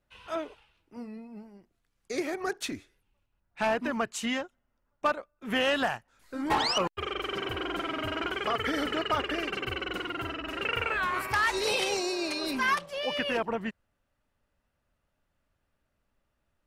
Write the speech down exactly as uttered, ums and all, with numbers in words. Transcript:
ਇਹ ਹੈ ਮੱਛੀ। ਹੈ ਤੇ ਮੱਛੀ ਆ ਪਰ ਵੇਲ ਹੈ। ਪਾਠੇ ਹੁੰਦੇ ਪਾਠੇ। ਉਸਤਾਦ ਜੀ, ਉਸਤਾਦ ਜੀ। ਉਹ ਕਿਤੇ ਆਪਣਾ ਵੀ